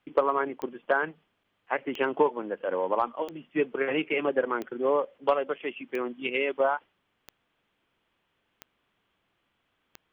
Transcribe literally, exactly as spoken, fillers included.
بەڵامانی کوردستان هەرتێکیان کۆک بن لەسەرەوە، بەڵام ئەو بیست بڕیاری کە ئێمە دەرمان کردەوە بەڵێ بەشێکی پەیوەندی هەیە بە